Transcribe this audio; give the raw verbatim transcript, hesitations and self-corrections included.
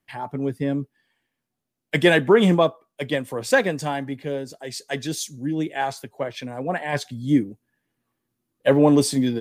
happen with him. Again, I bring him up again for a second time because I, I just really asked the question. And I want to ask you, everyone listening to